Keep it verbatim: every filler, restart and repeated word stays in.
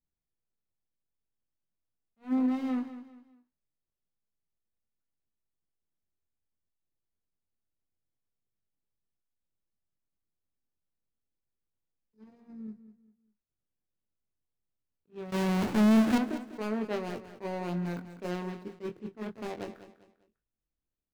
Mhm. Mm. Yeah, and how does Florida like fall in that scale? Would you say people are quite like